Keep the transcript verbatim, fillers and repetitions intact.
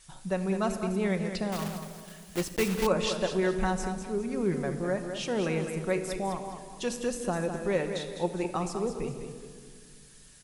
Then we must be nearing the town. This big bush that we are passing through, you remember it? Surely it's the great swamp, just this side of the bridge, over the Ossawippi.